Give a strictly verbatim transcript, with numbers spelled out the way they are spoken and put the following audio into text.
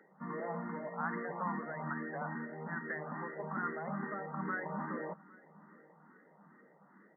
ありがとうございました。皆さん、ここからラインワーク前に